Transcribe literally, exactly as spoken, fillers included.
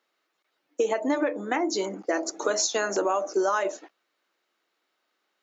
He had never imagined that questions about life